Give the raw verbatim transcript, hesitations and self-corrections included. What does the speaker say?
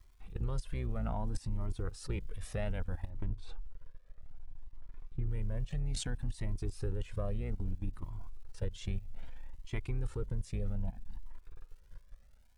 It must be when all the senors are asleep, if that ever happens. You may mention these circumstances to the Chevalier Ludovico, said she, checking the flippancy of Annette.